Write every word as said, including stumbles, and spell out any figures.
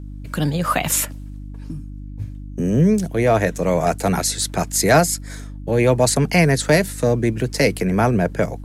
ekonomichef. Mm, och jag heter då Athanasius Patsias och jobbar som enhetschef för biblioteken i Malmö på